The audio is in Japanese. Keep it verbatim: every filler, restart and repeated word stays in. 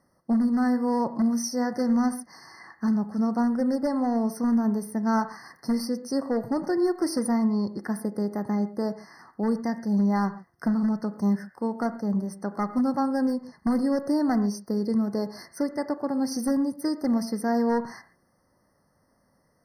お見舞いを申し上げます。あの、この番組でもそうなんですが、九州地方、本当によく取材に行かせていただいて、大分県や熊本県、福岡県ですとか、この番組、森をテーマにしているので、そういったところの自然についても取材を